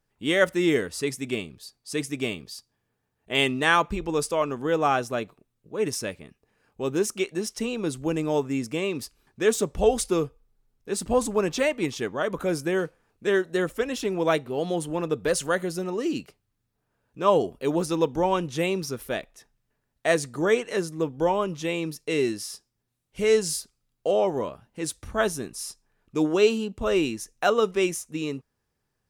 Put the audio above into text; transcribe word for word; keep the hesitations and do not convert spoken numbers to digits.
Year after year, sixty games, sixty games. And now people are starting to realize, like, wait a second. Well, this this team is winning all of these games. They're supposed to they're supposed to win a championship, right? Because they're they're they're finishing with like almost one of the best records in the league. No, it was the LeBron James effect. As great as LeBron James is, his aura, his presence, the way he plays elevates the